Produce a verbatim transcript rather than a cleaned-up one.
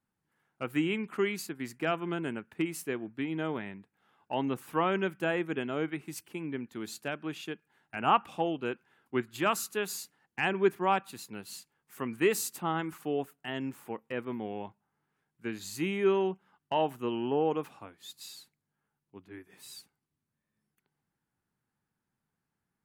Of the increase of his government and of peace there will be no end, on the throne of David and over his kingdom, to establish it and uphold it with justice and with righteousness from this time forth and forevermore. The zeal of the Lord of hosts will do this.